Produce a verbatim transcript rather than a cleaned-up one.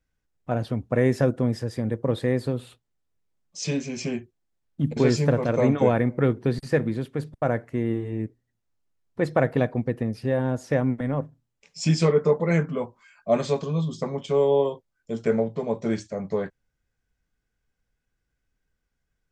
para su empresa, automatización de procesos Sí, sí, sí, y eso es pues tratar de innovar importante. en productos y servicios pues para que, pues para que la competencia sea menor. Sí, sobre todo, por ejemplo, a nosotros nos gusta mucho el tema automotriz, tanto de